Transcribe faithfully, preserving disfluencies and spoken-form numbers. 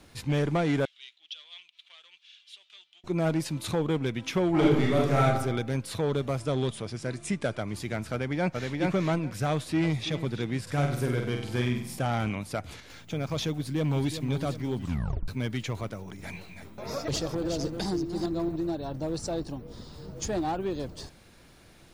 მერმა ირაკლი კუჭავამ თქვა რომ სოფელ ბუკნარის მცხოვრებლები ჩვეულებრივად გააგრძელებენ ცხოვრებას და ლოცვას. ეს არის ციტატა მისი განცხადებიდან. იქვე მან გზავსი შეხვედრების გაგრძელებებზე დაანონსა. ჩვენ ახლა შეგვიძლია მოვისმინოთ ადგილობრივი ხმები ჩოხატაურიდან. შეხვედრაზე თვითონ გამომდინარე არ დავესწარით რომ ჩვენ არ ვიღებთ